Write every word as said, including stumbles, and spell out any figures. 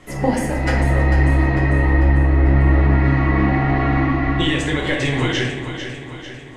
Способ. Если мы хотим выжить,